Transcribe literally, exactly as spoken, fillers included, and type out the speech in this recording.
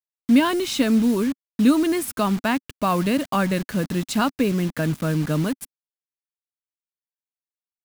میانہِ شیمبور luminous compact powder آرڈرٕ خٲطرٕ چھا پیمیٚنٹ کنفٔرم گٔمٕژ؟